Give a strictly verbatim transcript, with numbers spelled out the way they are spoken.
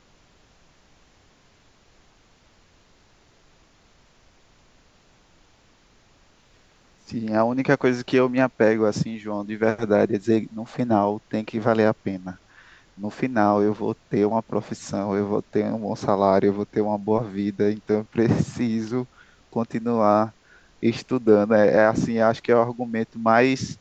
Sim, a única coisa que eu me apego assim, João, de verdade, é dizer, no final tem que valer a pena. No final eu vou ter uma profissão, eu vou ter um bom salário, eu vou ter uma boa vida, então eu preciso continuar estudando. É, é assim, acho que é o argumento mais